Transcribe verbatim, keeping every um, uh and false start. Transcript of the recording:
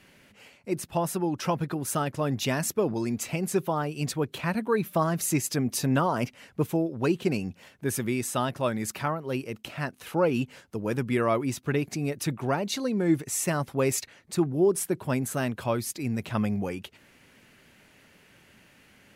It's possible Tropical Cyclone Jasper will intensify into a Category five system tonight before weakening. The severe cyclone is currently at Cat three. The Weather Bureau is predicting it to gradually move southwest towards the Queensland coast in the coming week.